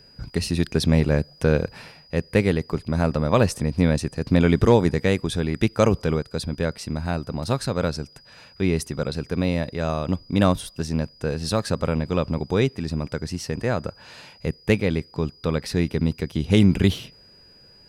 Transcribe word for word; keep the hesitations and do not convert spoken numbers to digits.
kes siis ütles meile, et, et tegelikult me hääldame valesti neid nimesid, et meil oli proovide käigus oli pikk arutelu, et kas me peaksime hääldama saksapäraselt või eestipäraselt ja meie, ja noh, mina otsustasin, et see saksapärane kõlab nagu poeetilisemalt, aga siis sain teada, et tegelikult oleks õigem ikkagi Heinrich.